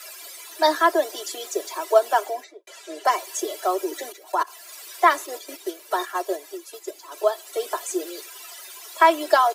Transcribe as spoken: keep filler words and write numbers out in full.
曼哈顿地区检察官办公室腐败且高度政治化，大肆批评曼哈顿地区检察官非法泄密。他预告